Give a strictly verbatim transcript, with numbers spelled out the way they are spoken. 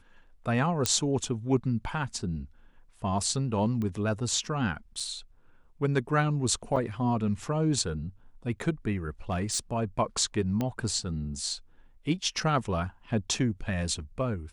They are a sort of wooden pattern, fastened on with leather straps. When the ground was quite hard and frozen, they could be replaced by buckskin moccasins. Each traveller had two pairs of both.